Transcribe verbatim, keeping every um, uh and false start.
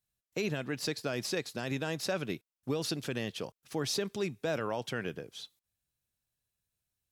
eight hundred, six nine six, nine nine seven zero. Wilson Financial, for simply better alternatives.